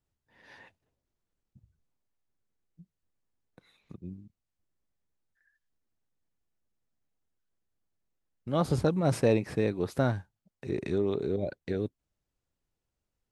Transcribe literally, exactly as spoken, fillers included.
Nossa, sabe uma série que você ia gostar? Eu, eu, eu,